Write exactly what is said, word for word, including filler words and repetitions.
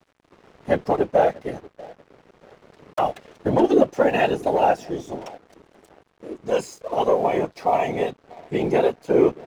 and put it back in. Now, removing the printhead is the last resort. This other way of trying it, if you can get it to